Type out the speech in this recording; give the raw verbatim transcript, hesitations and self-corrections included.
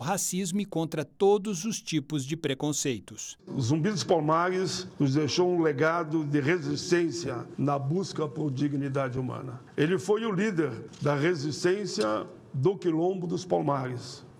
racismo e contra todos os tipos de preconceitos. O Zumbi dos Palmares nos deixou um legado de resistência na busca por dignidade humana. Ele foi o líder da resistência do Quilombo dos Palmares.